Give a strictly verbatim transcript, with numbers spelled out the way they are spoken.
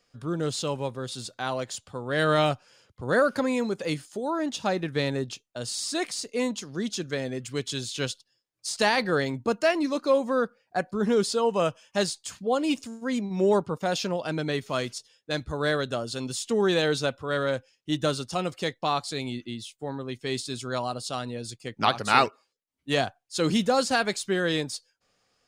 Bruno Silva versus Alex Pereira. Pereira coming in with a four-inch height advantage, a six-inch reach advantage, which is just staggering. But then you look over at Bruno Silva, has twenty-three more professional M M A fights than Pereira does. And the story there is that Pereira, he does a ton of kickboxing. He, he's formerly faced Israel Adesanya as a kickboxer. Knocked him out. Yeah. So he does have experience.